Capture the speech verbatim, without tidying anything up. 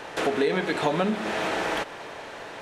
Probleme bekommen.